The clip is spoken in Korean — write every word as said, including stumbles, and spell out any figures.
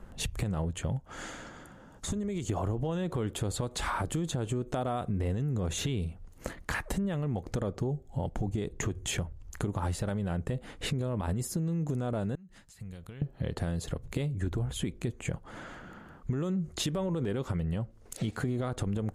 쉽게 나오죠. 스님에게 여러 번에 걸쳐서 자주 자주 따라내는 것이 같은 양을 먹더라도 어, 보기에 좋죠. 그리고 아, 이 사람이 나한테 신경을 많이 쓰는구나라는 생각을 자연스럽게 유도할 수 있겠죠. 물론 지방으로 내려가면요, 이 크기가 점점